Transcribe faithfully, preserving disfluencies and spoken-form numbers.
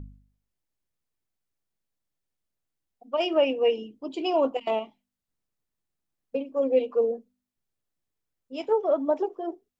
वही वही वही, कुछ नहीं होता है। बिल्कुल बिल्कुल। ये तो मतलब